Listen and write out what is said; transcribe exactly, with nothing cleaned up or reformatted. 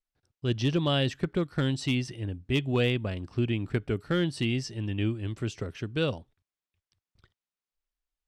legitimize cryptocurrencies in a big way by including cryptocurrencies in the new infrastructure bill.